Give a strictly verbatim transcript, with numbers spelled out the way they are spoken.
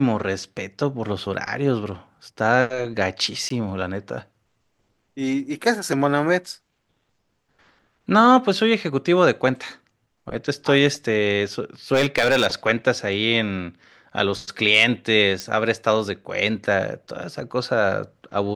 Como respeto por los horarios, bro. Está gachísimo, la neta. ¿Y, y qué haces en Banamex? No, pues soy ejecutivo de cuenta. Ahorita estoy, este, so- soy el que abre las cuentas ahí en a los clientes, abre estados de cuenta, toda esa cosa